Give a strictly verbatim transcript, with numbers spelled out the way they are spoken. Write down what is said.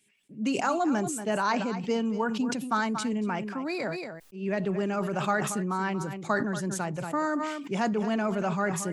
the elements that I had been working to fine-tune in my career. You had to win over the hearts and minds of partners inside the firm. You had to win over the hearts and